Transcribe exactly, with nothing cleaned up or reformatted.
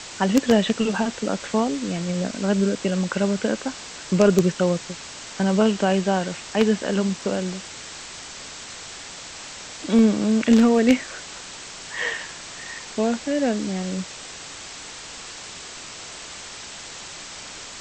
على فكرة شكله حتى الأطفال يعني لغاية دلوقتي لما الكهرباء تقطع برضه بيصوتوا. أنا برضه عايزة أعرف، عايزة أسألهم السؤال ده. م- م، اللي هو ليه. هو فعلا يعني.